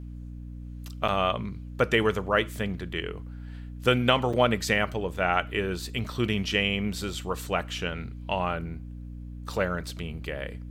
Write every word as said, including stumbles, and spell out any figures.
um, but they were the right thing to do. The number one example of that is including James's reflection on Clarence being gay.